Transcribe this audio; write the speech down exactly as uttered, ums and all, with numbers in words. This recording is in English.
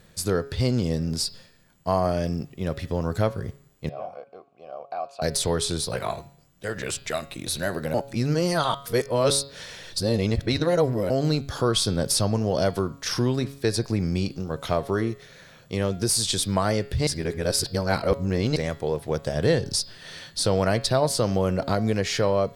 their opinions on, you know, people in recovery. You know, you know, outside sources like, oh, they're just junkies. They're never gonna feed me up. It was standing to be the only person that someone will ever truly physically meet in recovery. You know, this is just my opinion. Get us an example of what that is. So when I tell someone I'm going to show up